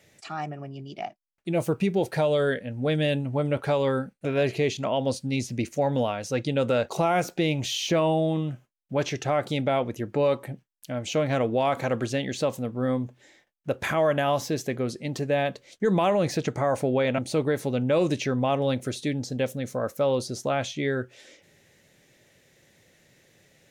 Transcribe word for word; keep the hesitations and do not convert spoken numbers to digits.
time and when you need it. You know, for people of color and women, women of color, the education almost needs to be formalized. Like, you know, the class being shown what you're talking about with your book, um, showing how to walk, how to present yourself in the room, the power analysis that goes into that. You're modeling such a powerful way. And I'm so grateful to know that you're modeling for students and definitely for our fellows this last year.